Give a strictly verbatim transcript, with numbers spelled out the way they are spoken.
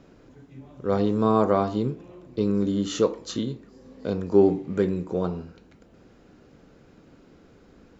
Rahimah Rahim Eng Lee Seok Chee and Goh Beng Kwan